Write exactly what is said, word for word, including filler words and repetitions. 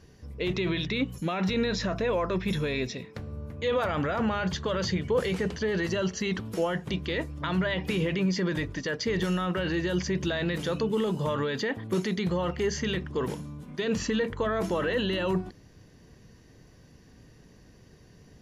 এই টেবিলটি মার্জিনের সাথে অটো ফিট হয়ে গেছে। এবার আমরা মার্জ করা শিখবো। এক্ষেত্রে রেজাল্ট শিট ওয়ার্ডটিকে আমরা একটি হেডিং হিসেবে দেখতে চাচ্ছি, এজন্য আমরা রেজাল্ট শিট লাইনের যতগুলো ঘর রয়েছে প্রতিটি ঘরকে সিলেক্ট করব। দেন সিলেক্ট করার পরে লেআউট